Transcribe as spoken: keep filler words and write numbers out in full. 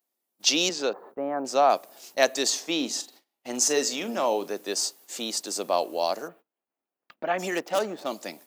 Jesus stands up at this feast and says, you know that this feast is about water, but I'm here to tell you something.